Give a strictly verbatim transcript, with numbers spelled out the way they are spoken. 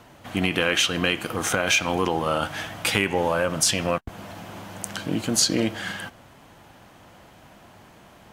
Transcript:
you need to actually make or fashion a little uh, cable. I haven't seen one. You can see